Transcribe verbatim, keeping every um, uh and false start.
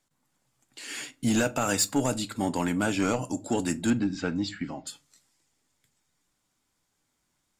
Il apparaît sporadiquement dans les majeures au cours des deux années suivantes.